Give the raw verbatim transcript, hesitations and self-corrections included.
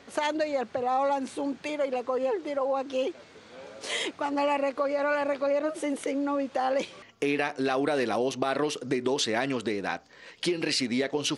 Y el pelado lanzó un tiro y le cogió el tiro aquí. Cuando la recogieron, la recogieron sin signos vitales. Era Laura de la Hoz Barros, de doce años de edad, quien residía con su